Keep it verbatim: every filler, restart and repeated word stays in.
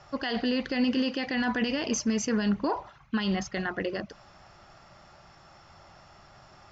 तो कैलकुलेट करने के लिए क्या करना पड़ेगा, इसमें से वन को माइनस करना पड़ेगा। तो